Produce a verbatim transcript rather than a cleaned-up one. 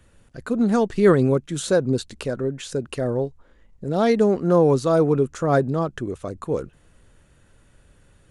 "I couldn't help hearing what you said, Mister Kettridge," said Carol, "and I don't know as I would have tried not to if I could."